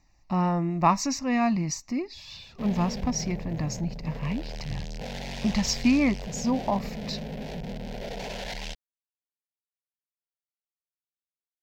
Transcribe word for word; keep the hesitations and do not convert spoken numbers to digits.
Ähm, was ist realistisch und was passiert, wenn das nicht erreicht wird? Und das fehlt so oft.